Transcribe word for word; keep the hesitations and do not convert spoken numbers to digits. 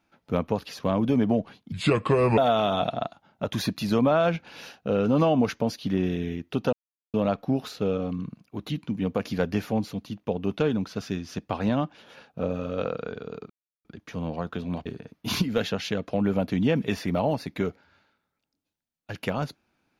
peu importe qu'il soit un ou deux, mais bon, il tient quand même à, à tous ces petits hommages. Euh, non, non, moi je pense qu'il est totalement dans la course euh, au titre. N'oublions pas qu'il va défendre son titre Porte d'Auteuil, donc ça c'est, c'est pas rien. Euh, et puis on aura l'occasion. Il va chercher à prendre le vingt et unième, et c'est marrant, c'est que Alcaraz